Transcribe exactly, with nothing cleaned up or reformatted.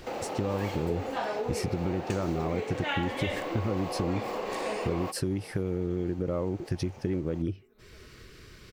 Jestli to byly teda nálety takových těch levicových, levicových liberálů, kteří, kterým vadí